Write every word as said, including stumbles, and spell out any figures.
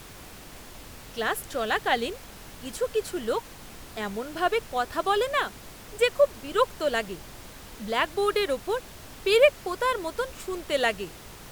Class চলাকালীন কিছু কিছু লোক এমনভাবে কথা বলে না যে খুব বিরক্ত লাগে। ব্ল্যাকবোর্ডের ওপর পেরেক পোঁতার মতন শুনতে লাগে।